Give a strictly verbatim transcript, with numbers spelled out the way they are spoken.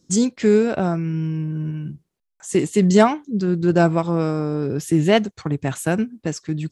dis que euh, c'est, c'est bien de, de, d'avoir euh, ces aides pour les personnes parce que du